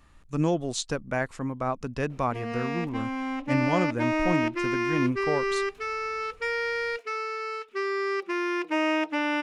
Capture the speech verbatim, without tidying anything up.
The nobles stepped back from about the dead body of their ruler, and one of them pointed to the grinning corpse.